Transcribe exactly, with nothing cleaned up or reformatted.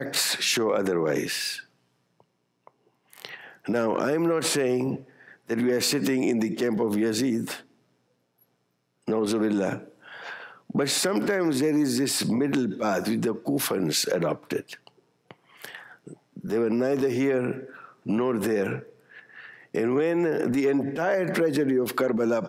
facts show otherwise. Now, I am not saying that we are sitting in the camp of Yazid, Nauzubillah, but sometimes there is this middle path which the Kufans adopted. They were neither here nor there. And when the entire tragedy of Karbala